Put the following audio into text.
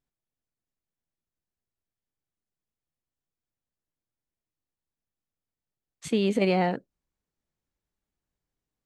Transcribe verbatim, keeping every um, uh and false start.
Sí, sería,